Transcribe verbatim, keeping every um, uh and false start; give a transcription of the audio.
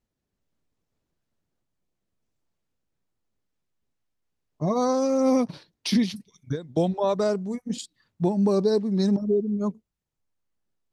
Aa, çüş, bomba haber buymuş. Bomba haber bu. Benim haberim yok.